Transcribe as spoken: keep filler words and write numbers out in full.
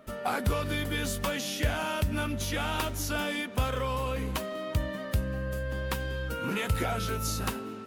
А годы беспощадно мчатся, и порой мне кажется,